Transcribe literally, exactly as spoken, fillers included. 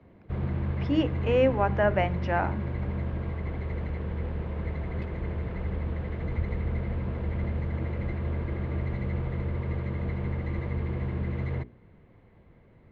P A Water Venture.